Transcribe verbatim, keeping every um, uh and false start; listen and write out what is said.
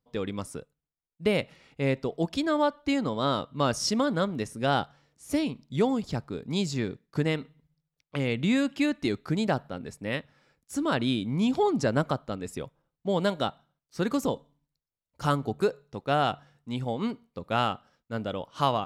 っております。で、えーと、沖縄っていうのは、まあ、島なんですがせんよんひゃくにじゅうきゅうねん、えー、琉球っていう国だったんですね。つまり日本じゃなかったんですよ。もうなんかそれこそ韓国とか日本とかなんだろうハワ